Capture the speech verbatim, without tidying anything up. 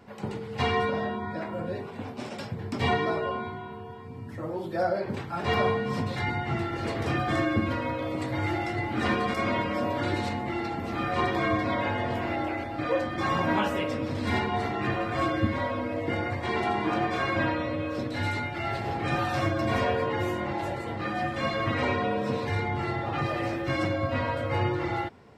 Get ready. Level. Trebles going and tops.